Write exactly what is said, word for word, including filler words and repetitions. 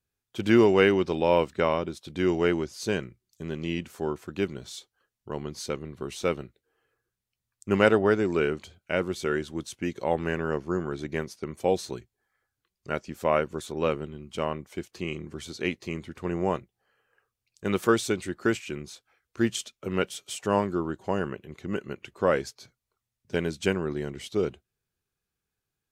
To do away with the law of God is to do away with sin and the need for forgiveness. Romans seven, verse seven. No matter where they lived, adversaries would speak all manner of rumors against them falsely. Matthew five, verse eleven, and John fifteen, verses eighteen through twenty-one. And the first century Christians preached a much stronger requirement and commitment to Christ than is generally understood.